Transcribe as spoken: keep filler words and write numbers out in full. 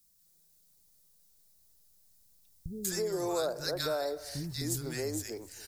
Zero what? That guy is amazing.